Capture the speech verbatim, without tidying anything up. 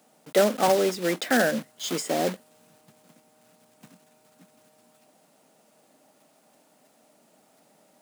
don't always return, she said.